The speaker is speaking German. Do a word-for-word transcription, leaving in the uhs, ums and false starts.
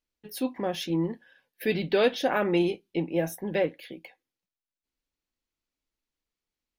Zugmaschinen für die deutsche Armee im Ersten Weltkrieg.